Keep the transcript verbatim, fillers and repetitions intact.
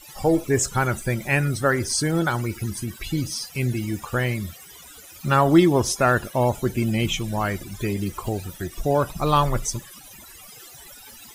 hope this kind of thing ends very soon and we can see peace in the Ukraine. Now we will start off with the nationwide daily COVID report along with some